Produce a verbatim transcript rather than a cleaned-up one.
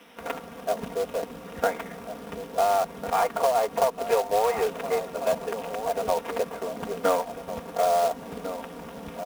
Thanks. Uh, I, call, I talked to Bill Moyers, gave him the message. I don't know if you get through. No. Uh, no.